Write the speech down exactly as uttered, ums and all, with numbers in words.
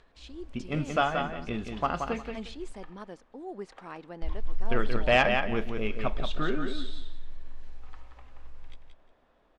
She the did. inside is plastic. And she said mothers always cried when their little girls. There is a bag with a couple screws.